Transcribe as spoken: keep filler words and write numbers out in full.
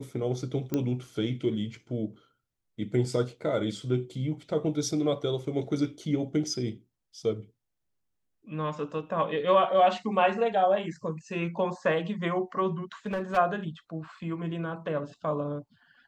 no final você ter um produto feito ali, tipo, e pensar que, cara, isso daqui, o que tá acontecendo na tela foi uma coisa que eu pensei, sabe? Nossa, total. Eu, eu eu acho que o mais legal é isso, quando você consegue ver o produto finalizado ali, tipo, o filme ali na tela. Você fala.